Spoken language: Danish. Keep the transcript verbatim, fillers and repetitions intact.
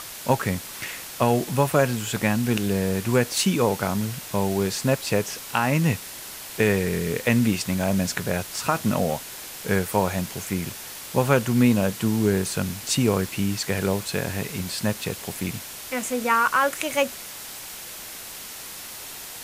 Okay. Og hvorfor er det, du så gerne vil... Øh, du er ti år gammel, og øh, Snapchats egne øh, anvisninger er, at man skal være tretten år øh, for at have en profil. Hvorfor er det, du mener, at du øh, som ti-årig pige skal have lov til at have en Snapchat-profil? Altså, jeg har aldrig rigtig